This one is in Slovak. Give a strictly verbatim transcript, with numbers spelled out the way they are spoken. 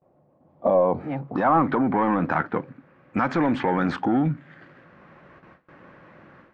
Uh, ja vám k tomu poviem len takto. Na celom Slovensku